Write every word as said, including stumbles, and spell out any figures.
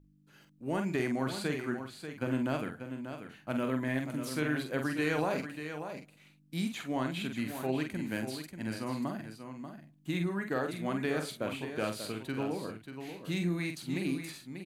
One day more sacred than another. Another man considers every day alike. Each one should be fully convinced in his own mind. He who regards one day as special does so to the Lord. He who eats meat